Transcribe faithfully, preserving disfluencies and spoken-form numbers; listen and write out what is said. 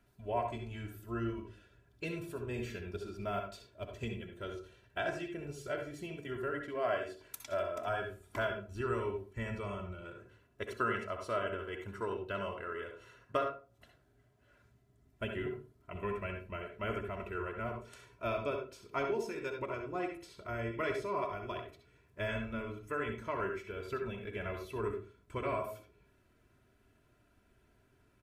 walking you through information. This is not opinion, because as you can, as you've seen with your very two eyes, uh, I've had zero hands-on uh, experience outside of a controlled demo area. But thank you. I'm going to my, my, my other commentary right now. Uh, but I will say that what I liked, I, what I saw, I liked. And I was very encouraged. Uh, certainly, again, I was sort of put off